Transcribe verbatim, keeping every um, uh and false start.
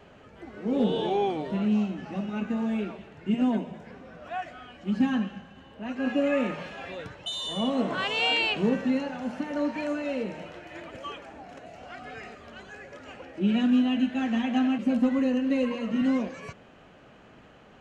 jump मारते हुए दिनो निशान ट्राई करते हुए और दो प्लेयर आउटसाइड होते हुए मीना मीना डी का ढाई डामाट सब सोबड़े रन ले दिनो